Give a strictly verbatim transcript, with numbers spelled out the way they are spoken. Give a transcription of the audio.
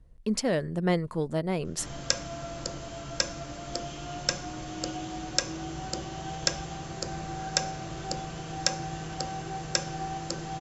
In turn, the men called their names.